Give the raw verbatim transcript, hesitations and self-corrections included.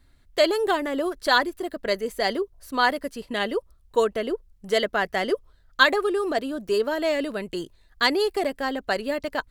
తెలంగాణలో చారిత్రక ప్రదేశాలు, స్మారక చిహ్నాలు, కోటలు, జలపాతాలు, అడవులు మరియు దేవాలయాలు వంటి అనేక రకాల పర్యాటక